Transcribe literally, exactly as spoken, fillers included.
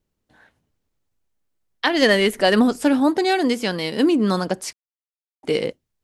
あるじゃないですか。でも、それ本当にあるんですよね。海のなんか地って。